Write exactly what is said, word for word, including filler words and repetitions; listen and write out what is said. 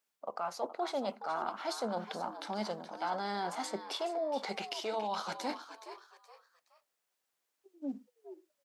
그러니까 서폿이니까 할 수 있는 것도 막 정해져 있는 거야. 나는 사실 티모 되게 귀여워하거든?